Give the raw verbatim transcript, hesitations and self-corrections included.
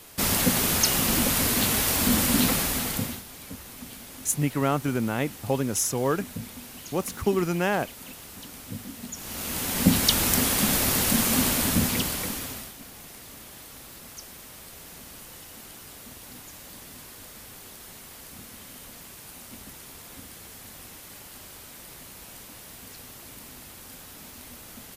Sneak around through the night holding a sword? What's cooler than that?